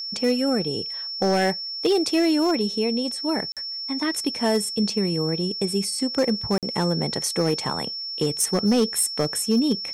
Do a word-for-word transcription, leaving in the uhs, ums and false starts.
interiority, or the interiority here needs work. And that's because interiority is a super important element of storytelling. It's what makes books unique.